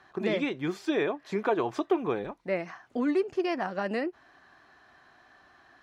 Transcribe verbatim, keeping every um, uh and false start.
근데 네. 이게 뉴스예요? 지금까지 없었던 거예요? 네. 올림픽에 나가는